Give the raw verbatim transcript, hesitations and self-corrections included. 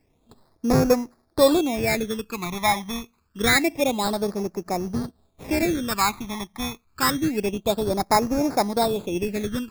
மேலும் தொழுநோயாளிகளுக்கு மறுவாழ்வு, கிராமப்புற மாணவர்களுக்கு கல்வி, சிறையுள்ள வாசிகளுக்கு கல்வி உதவித்தொகை என பல்வேறு சமுதாய செய்திகளையும்